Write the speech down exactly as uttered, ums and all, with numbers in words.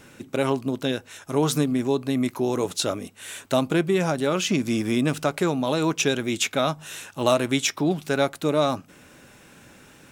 prehltnuté rôznymi vodnými kôrovcami. Tam prebieha ďalší vývin v takého malého červíčka, larvičku, teda, ktorá